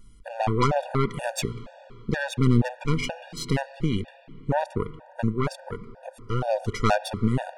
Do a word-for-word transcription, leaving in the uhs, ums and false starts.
and westward answer. There has been an impression, stampede, northward and westward of all the tribes of man.